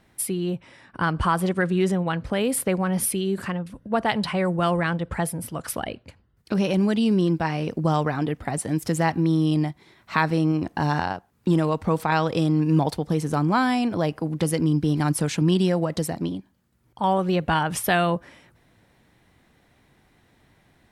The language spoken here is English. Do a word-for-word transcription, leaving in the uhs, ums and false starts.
see um, positive reviews in one place. They want to see kind of what that entire well-rounded presence looks like. Okay. And what do you mean by well-rounded presence? Does that mean having, uh, you know, a profile in multiple places online? Like, does it mean being on social media? What does that mean? All of the above. So